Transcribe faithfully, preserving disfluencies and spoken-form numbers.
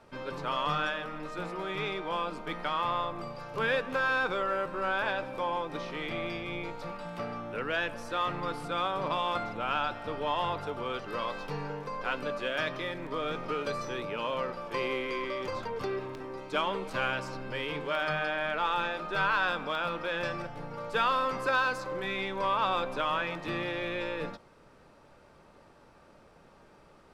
The times as we was become, with never a breath for the sheet. The red sun was so hot that the water would rot, and the decking would blister your feet. Don't ask me where I've damn well been, don't ask me what I did.